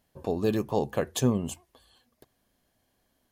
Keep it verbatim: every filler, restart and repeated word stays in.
Political cartoons